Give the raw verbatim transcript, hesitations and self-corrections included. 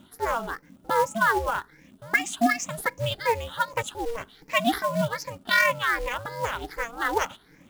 เราอะบอสเราอะไม่ช่วยฉันสักนิดเลยในห้องประชุมอะแค่ที่เขารู้ว่าฉันแก้งานแล้วมันหลายครั้งแล้วอะ